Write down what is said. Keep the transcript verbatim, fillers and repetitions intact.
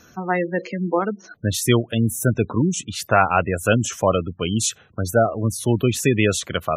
Vai da Camboard. Nasceu em Santa Cruz e está há dez anos fora do país, mas já lançou dois C Ds gravados